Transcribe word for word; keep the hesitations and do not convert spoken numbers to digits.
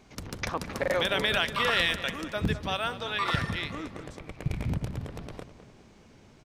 Campeón. Mira, mira, aquí hay gente, aquí están disparándole y aquí.